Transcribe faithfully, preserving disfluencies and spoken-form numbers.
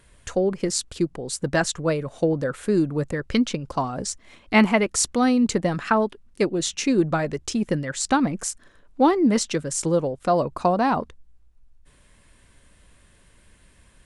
told his pupils the best way to hold their food with their pinching claws, and had explained to them how it was chewed by the teeth in their stomachs, one mischievous little fellow called out,